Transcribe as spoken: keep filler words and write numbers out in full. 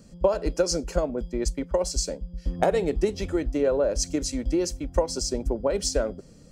but it doesn't come with D S P processing. Adding a DigiGrid D L S gives you D S P processing for wave sound